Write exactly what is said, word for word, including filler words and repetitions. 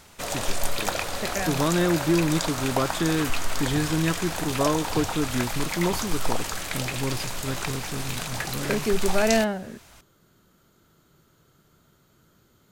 Това не е убило никого, обаче тежи за някой провал, който е бил смъртоносен за хората. Не говоря с човека, който е... Той ти отговаря